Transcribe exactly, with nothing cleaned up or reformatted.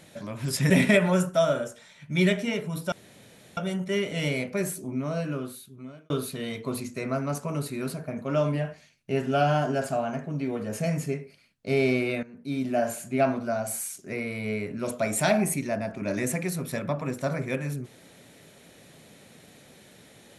No sé. Tenemos todos. Mira que justamente, eh, pues uno de los, uno de los eh, ecosistemas más conocidos acá en Colombia es la, la sabana cundiboyacense, eh, y las, digamos, las, eh, los paisajes y la naturaleza que se observa por esta región es